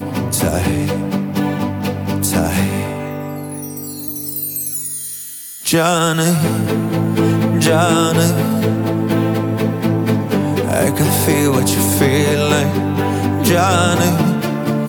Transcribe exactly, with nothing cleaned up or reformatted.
ใจใจJohnny, Johnny, I can feel what you're feeling, Johnny.